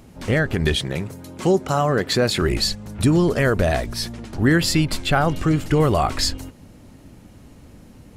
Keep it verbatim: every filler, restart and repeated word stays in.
air conditioning, full power accessories, dual airbags, rear seat child-proof door locks.